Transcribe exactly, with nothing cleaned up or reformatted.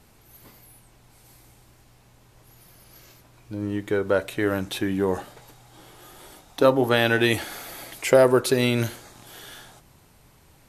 Then you go back here into your double vanity, travertine.